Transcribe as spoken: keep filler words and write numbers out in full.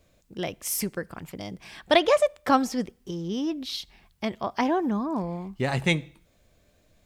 like super confident. But I guess it comes with age, and I don't know. Yeah, I think